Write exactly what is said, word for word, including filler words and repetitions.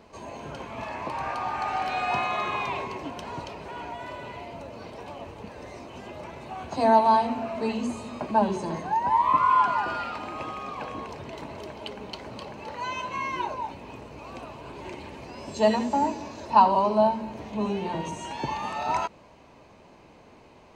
Caroline Reese Moser. Jennifer Paola Munoz.